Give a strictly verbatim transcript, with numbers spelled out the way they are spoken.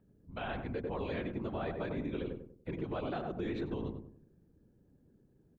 ബാങ്കിന്റെ കൊള്ളയടിക്കുന്ന വായ്പാ രീതികളിൽ എനിക്ക് വല്ലാത്ത ദേഷ്യം തോന്നുന്നു.